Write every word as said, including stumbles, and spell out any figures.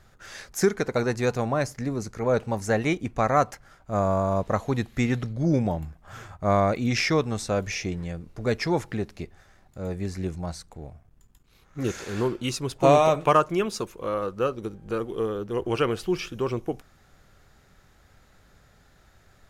Цирк — это когда девятого мая стыдливо закрывают мавзолей, и парад э, проходит перед ГУМом. Э, и еще одно сообщение. Пугачева в клетке э, везли в Москву. Нет, но если мы вспомним а... парад немцев, э, да, да, уважаемый слушатель должен...